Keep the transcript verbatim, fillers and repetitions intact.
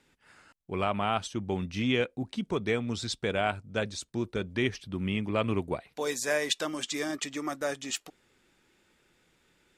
Olá, Márcio, bom dia. O que podemos esperar da disputa deste domingo lá no Uruguai? Pois é, estamos diante de uma das disputas